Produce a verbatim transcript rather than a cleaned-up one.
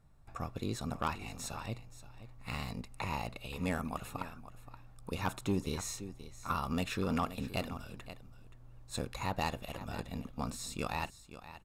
properties on the right hand side and add a mirror modifier. We have to do this, uh, make sure you're not in edit mode. So tab out of edit mode, and once you're out,